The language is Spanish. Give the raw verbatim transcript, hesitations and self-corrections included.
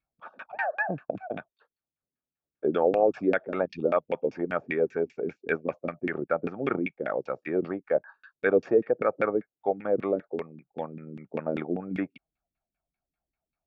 No, sí, acá la enchilada potosina sí es es es es bastante irritante, es muy rica, o sea, sí es rica, pero sí hay que tratar de comerla con con con algún líquido